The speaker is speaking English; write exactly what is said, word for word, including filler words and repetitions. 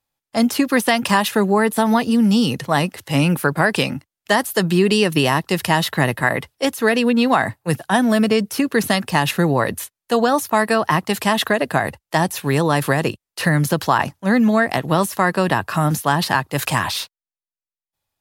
And two percent cash rewards on what you need, like paying for parking. That's the beauty of the Active Cash credit card. It's ready when you are, with unlimited two percent cash rewards. The Wells Fargo Active Cash credit card. That's real life ready. Terms apply. Learn more at wellsfargo.com slash activecash.